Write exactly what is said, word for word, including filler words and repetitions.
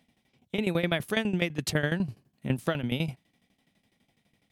Anyway, my friend made the turn in front of me.